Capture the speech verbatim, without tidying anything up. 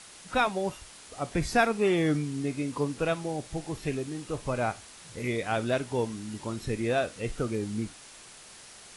buscamos, a pesar de, de que encontramos pocos elementos para eh, hablar con, con seriedad, esto que mi